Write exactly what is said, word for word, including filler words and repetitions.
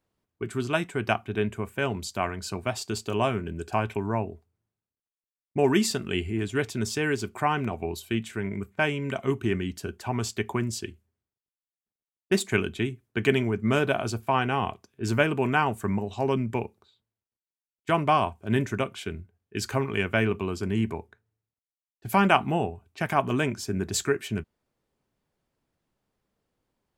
which was later adapted into a film starring Sylvester Stallone in the title role. More recently, he has written a series of crime novels featuring the famed opium eater Thomas De Quincey. This trilogy, beginning with Murder as a Fine Art, is available now from Mulholland Books. John Barth, An Introduction, is currently available as an ebook. To find out more, check out the links in the description of